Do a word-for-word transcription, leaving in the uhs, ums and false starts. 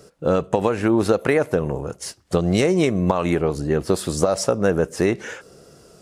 považujú za priateľnú vec. To nie je malý rozdiel, to sú zásadné veci.